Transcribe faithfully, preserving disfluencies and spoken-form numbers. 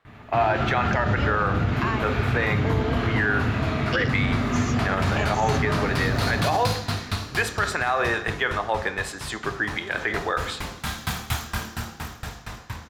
Uh, John Carpenter does the thing, weird, creepy, you know what I'm saying? The Hulk is what it is. I, the Hulk, this personality that they've given the Hulk in this is super creepy. I think it works.